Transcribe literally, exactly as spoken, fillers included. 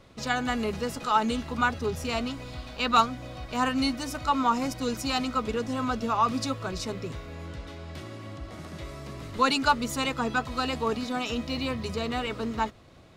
परिचालना निर्देशक अनिल कुमार तुलसियानी एवं यार निर्देशक महेश तुलसियानी विरोध में अभियोग कर बोरिंग विषय कहवाक गले गौरी जड़े इंटेरियर डिजाइनर एवं